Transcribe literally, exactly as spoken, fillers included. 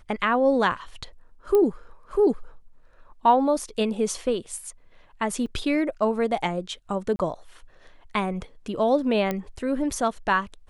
An owl laughed, hoo, hoo, almost in his face, as he peered over the edge of the gulf, and the old man threw himself back